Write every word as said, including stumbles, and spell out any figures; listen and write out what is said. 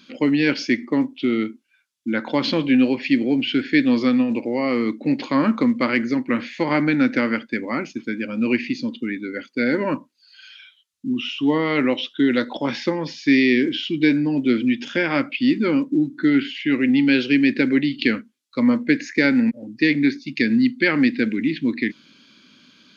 Première, c'est quand euh, la croissance du neurofibrome se fait dans un endroit euh, contraint, comme par exemple un foramen intervertébral, c'est-à-dire un orifice entre les deux vertèbres, ou soit lorsque la croissance est soudainement devenue très rapide, ou que sur une imagerie métabolique, comme un P E T scan, on diagnostique un hypermétabolisme auquel